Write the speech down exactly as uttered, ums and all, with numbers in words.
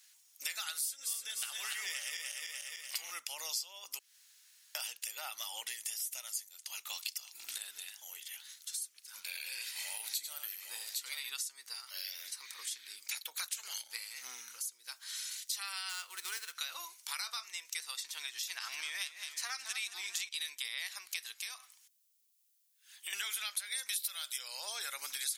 내가 안 쓴 건데 남을 위해 돈을 벌어서 할 때가 아마 어른이 됐다라는 생각도 할 것 같기도 하고. 네네. 오히려. 좋습니다. 네. 네. 어, 찡하네. 네. 어, 저희는 이렇습니다. 네. 삼팔오칠님. 다 똑같죠, 뭐. 네. 음. 그렇습니다. 자, 우리 노래 들을까요? 바라밤님께서 신청해주신 악뮤의 네. 사람들이 네. 움직이는 게 함께 들을게요. 윤정수 남창의 미스터 라디오. 여러분들이